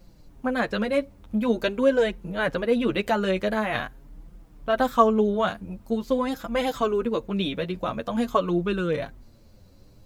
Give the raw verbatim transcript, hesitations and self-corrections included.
มันอาจจะไม่ได้อยู่กันด้วยเลยอาจจะไม่ได้อยู่ด้วยกันเลยก็ได้อะแล้วถ้าเขารู้อ่ะกูสู้ไม่ไม่ให้เขารู้ดีกว่ากูหนีไปดีกว่าไม่ต้องให้เขารู้ไปเลยอ่ะ